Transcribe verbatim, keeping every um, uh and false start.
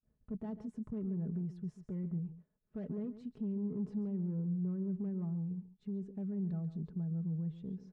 But that disappointment at least was spared me, for at night she came into my room, knowing of my longing. She was ever indulgent to my little wishes.